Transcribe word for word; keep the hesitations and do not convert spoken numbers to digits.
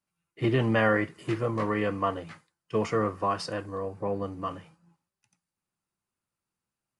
Eden married Eva Maria Money, daughter of Vice Admiral Roland Money.